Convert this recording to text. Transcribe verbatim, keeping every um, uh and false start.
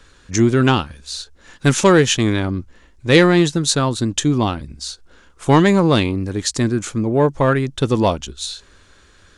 drew their knives, and flourishing them, they arranged themselves in two lines, forming a lane that extended from the war party to the lodges.